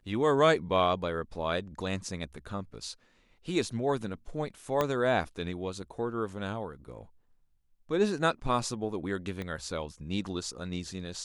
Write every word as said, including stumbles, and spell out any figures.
"You are right, Bob," I replied, glancing at the compass. "He is more than a point farther aft than he was a quarter of an hour ago." But is it not possible that we are giving ourselves needless uneasiness